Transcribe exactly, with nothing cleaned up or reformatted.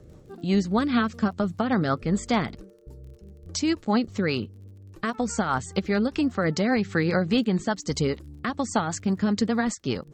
Use one half cup of buttermilk instead. two point three. Applesauce. If you're looking for a dairy-free or vegan substitute, applesauce can come to the rescue.